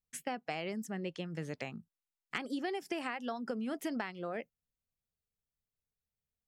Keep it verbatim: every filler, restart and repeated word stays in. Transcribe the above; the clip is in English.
their parents when they came visiting. And even if they had long commutes in Bangalore,